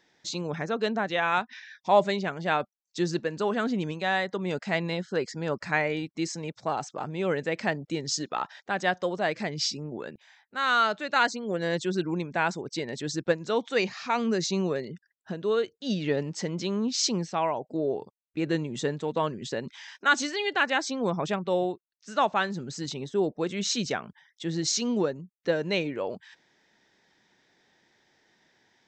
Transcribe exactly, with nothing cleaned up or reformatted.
新闻还是要跟大家好好分享一下。就是本周我相信你们应该都没有开 Netflix， 没有开 Disney Plus 吧，没有人在看电视吧，大家都在看新闻。那最大的新闻呢，就是如你们大家所见的，就是本周最夯的新闻，很多艺人曾经性骚扰过别的女生，周遭女生。那其实因为大家新闻好像都知道发生什么事情，所以我不会去细讲就是新闻的内容。